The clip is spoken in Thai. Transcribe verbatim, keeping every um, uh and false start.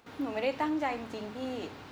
หนูไม่ได้ตั้งใจจริงๆพี่